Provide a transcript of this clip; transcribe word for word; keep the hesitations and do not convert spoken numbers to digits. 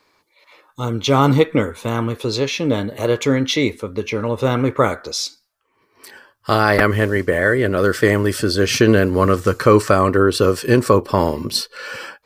I'm John Hickner, family physician and editor-in-chief of the Journal of Family Practice. Hi, I'm Henry Barry, another family physician and one of the co-founders of InfoPoems.